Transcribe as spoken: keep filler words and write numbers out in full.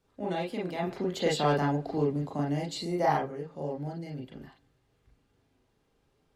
اونایی که میگن پول چش آدمو کور میکنه چیزی درباره هورمون نمیدونن.